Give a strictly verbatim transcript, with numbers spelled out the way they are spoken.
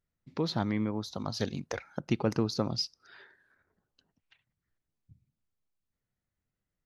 Pues a mí me gusta más el Inter. ¿A ti cuál te gusta más?